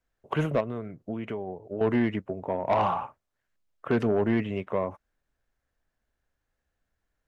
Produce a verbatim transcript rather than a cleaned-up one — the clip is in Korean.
그래서 나는 오히려 월요일이 뭔가, 아, 그래도 월요일이니까